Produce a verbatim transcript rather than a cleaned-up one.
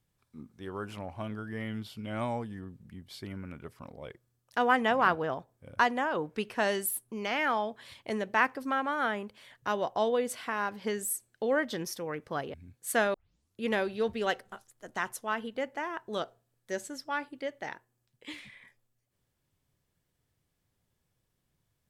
the original Hunger Games now, you you see them in a different light. Oh, I know I will. Yeah. I know, because now in the back of my mind, I will always have his origin story playing. Mm-hmm. So, you know, you'll be like, oh, that's why he did that. Look, this is why he did that.